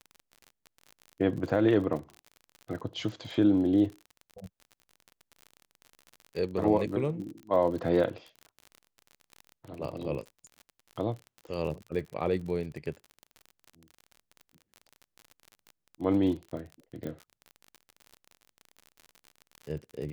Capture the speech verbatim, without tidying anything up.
بتهيألي إبرام. أنا كنت شفت فيلم ليه. ابرام هو ب... نيكولان. اه بتهيألي على ما لا أظن. غلط. غلط. غلط، عليك عليك بوينت كده. أمال مين طيب الإجابة؟